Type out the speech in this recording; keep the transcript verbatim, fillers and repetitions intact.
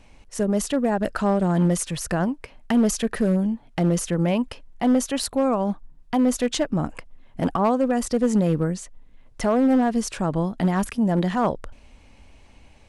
So Mister Rabbit called on Mister Skunk, and Mister Coon, and Mister Mink, and Mister Squirrel, and Mister Chipmunk, and all the rest of his neighbors, telling them of his trouble and asking them to help.